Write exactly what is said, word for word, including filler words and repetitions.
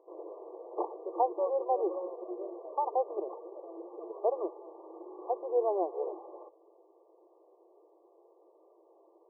Qancha bermadik? Farq etmaydi. Bir ming. Qancha bermagan?